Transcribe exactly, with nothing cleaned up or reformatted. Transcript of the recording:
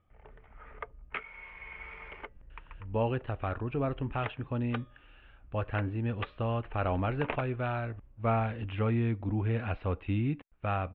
باغ تفرج رو براتون پخش میکنیم با تنظیم استاد فرامرز پایور و اجرای گروه اساتید و